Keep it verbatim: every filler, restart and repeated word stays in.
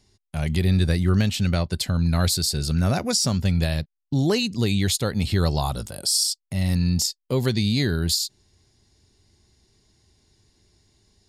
uh, get into that. You were mentioning about the term narcissism. Now, that was something that lately you're starting to hear a lot of this. And over the years,